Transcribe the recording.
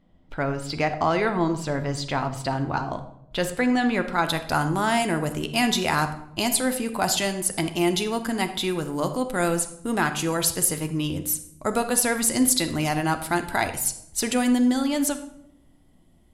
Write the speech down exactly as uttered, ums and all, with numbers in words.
Pros to get all your home service jobs done well. Just bring them your project online or with the Angie app, answer a few questions, and Angie will connect you with local pros who match your specific needs. Or book a service instantly at an upfront price. So join the millions of